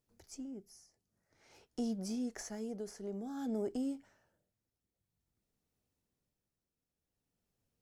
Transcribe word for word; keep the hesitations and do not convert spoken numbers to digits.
птиц. Иди к Саиду Сулейману и...